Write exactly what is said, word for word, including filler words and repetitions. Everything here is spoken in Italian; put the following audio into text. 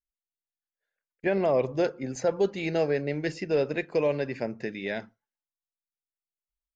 Più a nord, il Sabotino venne investito da tre colonne di fanteria.